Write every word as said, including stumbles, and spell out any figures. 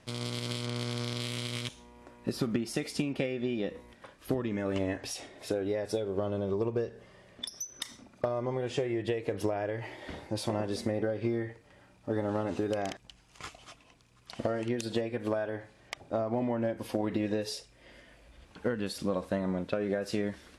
This would be sixteen K V at forty milliamps. So yeah, it's overrunning it a little bit. Um, I'm going to show you a Jacob's ladder. This one I just made right here. We're going to run it through that. Alright, here's the Jacob's ladder. Uh, one more note before we do this, or just a little thing I'm going to tell you guys here.